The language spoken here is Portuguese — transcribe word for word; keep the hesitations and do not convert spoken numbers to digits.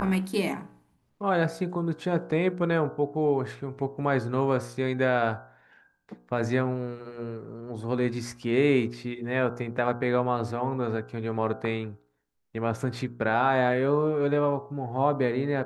Como é que é? Olha, assim, quando tinha tempo, né, um pouco, acho que um pouco mais novo, assim, eu ainda fazia um- uns rolês de skate, né, eu tentava pegar umas ondas, aqui onde eu moro tem, tem bastante praia, eu, eu levava como hobby ali, né,